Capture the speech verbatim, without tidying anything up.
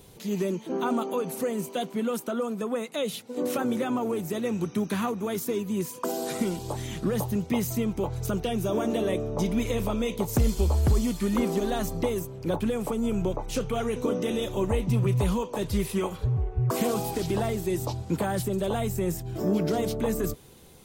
Then I'm my old friends that we lost along the way. Esh, family, I'm away, Zelembutuka. How do I say this? Rest in peace, simple. Sometimes I wonder, like, did we ever make it simple for you to live your last days? Ngatulem for nyimbo, shot to a record dele already with the hope that if your health stabilizes, nka send a license, we'll drive places.